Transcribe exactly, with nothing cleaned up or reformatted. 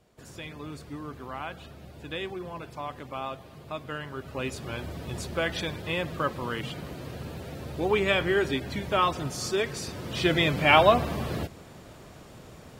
Saint Louis Guru Garage. Today we want to talk about hub bearing replacement, inspection, and preparation. What we have here is a two thousand six Chevy Impala.